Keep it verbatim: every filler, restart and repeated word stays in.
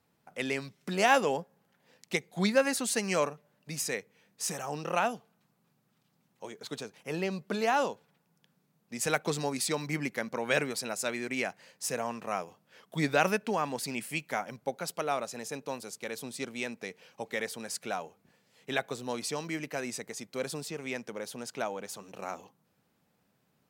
El empleado que cuida de su señor, dice, será honrado. Oye, escucha, el empleado, dice la cosmovisión bíblica en Proverbios, en la sabiduría, será honrado. Cuidar de tu amo significa, en pocas palabras, en ese entonces, que eres un sirviente o que eres un esclavo. Y la cosmovisión bíblica dice que si tú eres un sirviente o eres un esclavo, eres honrado.